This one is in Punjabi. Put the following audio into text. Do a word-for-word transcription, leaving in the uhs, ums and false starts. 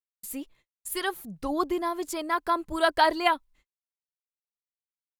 ਤੁਸੀਂ ਸਿਰਫ਼ ਦੋ ਦਿਨਾਂ ਵਿੱਚ ਇੰਨਾ ਕੰਮ ਪੂਰਾ ਕਰ ਲਿਆ!